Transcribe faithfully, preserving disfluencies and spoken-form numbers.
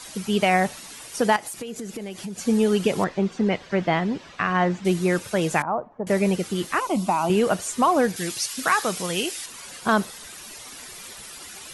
to be there. So that space is going to continually get more intimate for them as the year plays out. So they're going to get the added value of smaller groups, probably. Um,